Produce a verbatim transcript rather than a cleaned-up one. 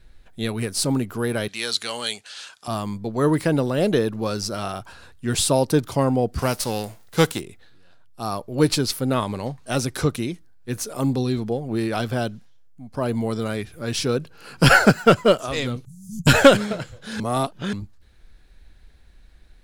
You know, we had so many great ideas going, um, but where we kind of landed was uh, your salted caramel pretzel cookie, uh, which is phenomenal as a cookie. It's unbelievable. We I've had probably more than I, I should. Same.